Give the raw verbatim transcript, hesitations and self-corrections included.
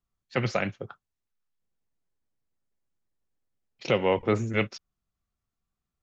Ich glaube, das ist einfach. Ich glaube auch, das ist jetzt.